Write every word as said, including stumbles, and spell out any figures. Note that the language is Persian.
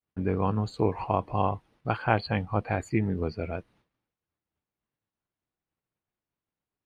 پرندگان و سرخابها و خرچنگها تاثیر میگذارد.